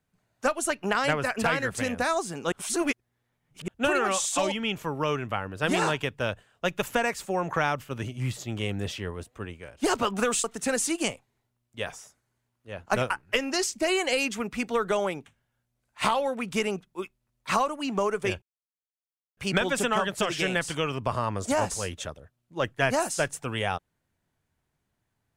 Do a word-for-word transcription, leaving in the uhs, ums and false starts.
That was like nine, was nine or ten thousand. Like Vesuvius. No, no, no. Oh, you mean for road environments? I yeah. mean, like at the like the FedEx Forum crowd for the Houston game this year was pretty good. Yeah, but there was like the Tennessee game. Yes. Yeah. I, I, in this day and age, when people are going, how are we getting? How do we motivate? Yeah. People Memphis to and Arkansas shouldn't games. have to go to the Bahamas yes. to go play each other. Like that's yes. that's the reality.